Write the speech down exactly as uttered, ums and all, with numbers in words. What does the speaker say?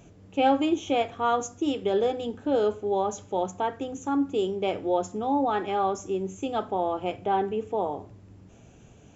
Kelvin shared how steep the learning curve was for starting something that was no one else in Singapore had done before